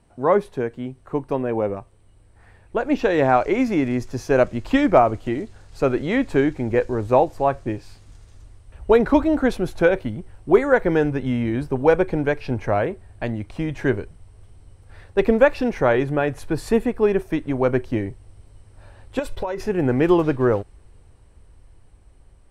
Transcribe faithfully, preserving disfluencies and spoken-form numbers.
roast turkey cooked on their Weber. Let me show you how easy it is to set up your Q barbecue so that you too can get results like this. When cooking Christmas turkey, we recommend that you use the Weber convection tray and your Q trivet. The convection tray is made specifically to fit your Weber Q. Just place it in the middle of the grill.